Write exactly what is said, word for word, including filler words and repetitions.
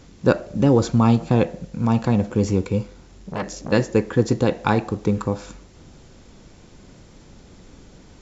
that that was my kind my kind of crazy, okay? That's that's the crazy type I could think of.